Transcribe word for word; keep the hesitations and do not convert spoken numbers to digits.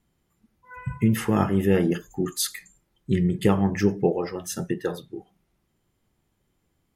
Une fois arrivé à Irkoutsk, il mit quarante jours pour rejoindre Saint-Pétersbourg.